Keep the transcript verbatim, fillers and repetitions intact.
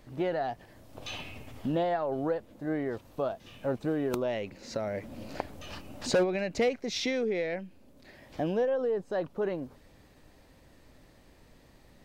get a nail ripped through your foot, or through your leg, sorry. So we're gonna take the shoe here, and literally it's like putting